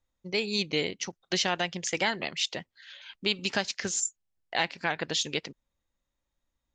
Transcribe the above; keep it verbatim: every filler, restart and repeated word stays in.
de iyiydi. Çok dışarıdan kimse gelmemişti. Bir birkaç kız erkek arkadaşını getirmiş.